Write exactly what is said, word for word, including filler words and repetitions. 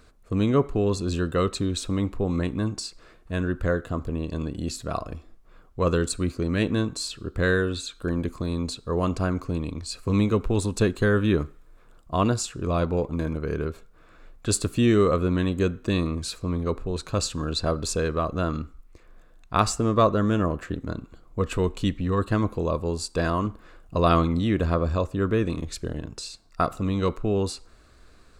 Flamingo Pools is your go-to swimming pool maintenance and repair company in the East Valley. Whether it's weekly maintenance, repairs, green to cleans, or one-time cleanings, Flamingo Pools will take care of you. Honest, reliable, and innovative. Just a few of the many good things Flamingo Pools customers have to say about them. Ask them about their mineral treatment, which will keep your chemical levels down, allowing you to have a healthier bathing experience. At Flamingo Pools,